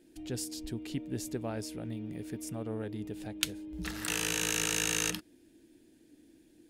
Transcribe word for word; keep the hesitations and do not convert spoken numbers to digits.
just to keep this device running if it's not already defective.